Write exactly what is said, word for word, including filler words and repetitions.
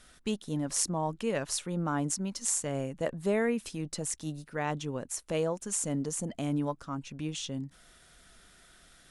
Speaking of small gifts reminds me to say that very few Tuskegee graduates fail to send us an annual contribution.